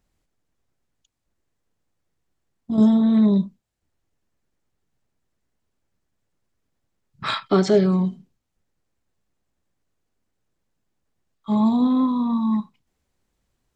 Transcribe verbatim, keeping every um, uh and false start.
아, 맞아요. 아,